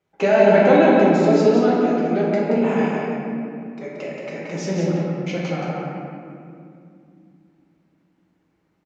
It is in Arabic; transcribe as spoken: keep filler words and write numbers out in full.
ك أنا باتكلم كمسلسل مثلًا ك ك لأ ككل حاجة يعني، ك ك ك كسينما بشكل عام.